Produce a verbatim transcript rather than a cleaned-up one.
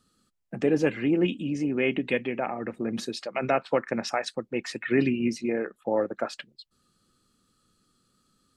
there is a really easy way to get data out of L I M S system. And that's what kind of SciSpot makes it really easier for the customers.